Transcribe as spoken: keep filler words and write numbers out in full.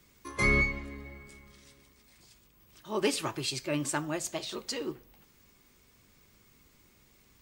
All this rubbish is going somewhere special too.